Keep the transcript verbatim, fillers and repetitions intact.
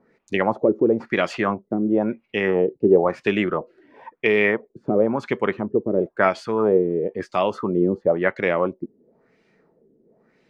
Digamos, ¿cuál fue la inspiración también eh, que llevó a este libro? Eh, sabemos que, por ejemplo, para el caso de Estados Unidos se había creado el,